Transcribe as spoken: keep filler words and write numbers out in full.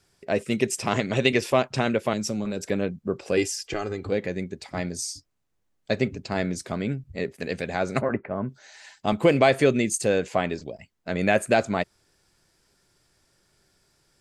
I think it's time. I think it's fi- time to find someone that's going to replace Jonathan Quick. I think the time is, I think the time is coming if if it hasn't already come. Um, Quinton Byfield needs to find his way. I mean, that's that's my.